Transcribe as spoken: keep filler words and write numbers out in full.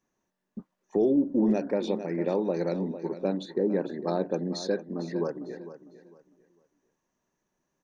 Fou una casa pairal de gran importància i arribà a tenir set masoveries.